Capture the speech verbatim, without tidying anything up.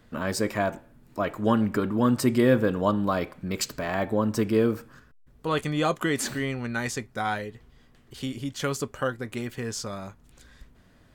Isaac had like one good one to give and one like mixed bag one to give. But like in the upgrade screen when Isaac died, he, he chose the perk that gave his uh